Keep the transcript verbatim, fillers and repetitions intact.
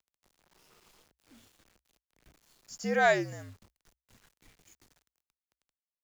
стиральным